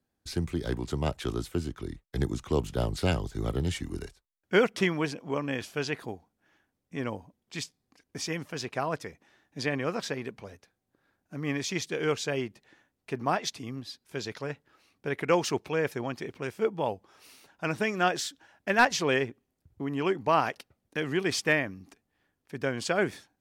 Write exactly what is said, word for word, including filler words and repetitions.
simply able to match others physically, and it was clubs down south who had an issue with it. Our team wasn't, weren't as physical, you know, just the same physicality as any other side that played. I mean, it's just that our side could match teams physically, but it could also play if they wanted to play football. And I think that's, and actually, when you look back, it really stemmed for down south.